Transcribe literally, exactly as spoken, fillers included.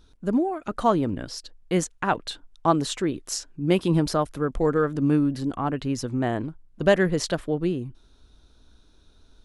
The more a colyumist is out on the streets, making himself the reporter of the moods and oddities of men, the better his stuff will be.